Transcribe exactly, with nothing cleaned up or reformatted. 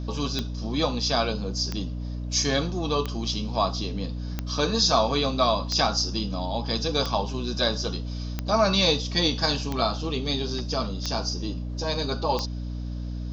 好处是不用下任何指令，全部都图形化界面，很少会用到下指令哦。OK， 这个好处是在这里。当然你也可以看书啦，书里面就是叫你下指令，在那个 D O S